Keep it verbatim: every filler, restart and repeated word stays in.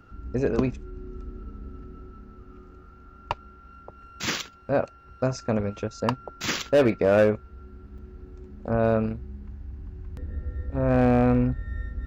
Is it that we've... Oh, that's kind of interesting. There we go. Um... Um...